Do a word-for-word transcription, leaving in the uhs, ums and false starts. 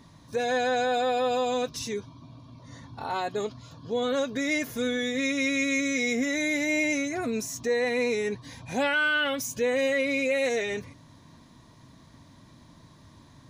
without you. I don't wanna be free. I'm staying, I'm staying.